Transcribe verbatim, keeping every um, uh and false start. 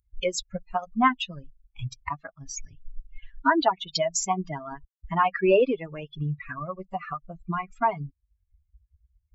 is propelled naturally and effortlessly. I'm Doctor Deb Sandella, and I created Awakening Power with the help of my friend,